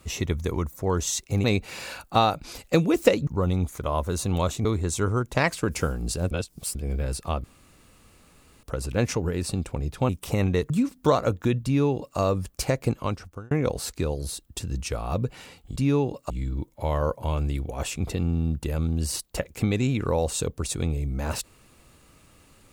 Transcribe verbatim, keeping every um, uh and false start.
initiative that would force any. Uh, and with that, running for office in Washington, his or her tax returns. That's something that has a presidential race in twenty twenty candidate. You've brought a good deal of tech and entrepreneurial skills to the job. Deal. You are on the Washington Dems Tech Committee. You're also pursuing a master